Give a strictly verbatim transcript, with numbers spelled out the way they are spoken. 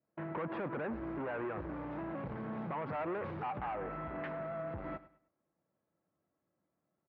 Coche, tren y avión. Vamos a darle a ave.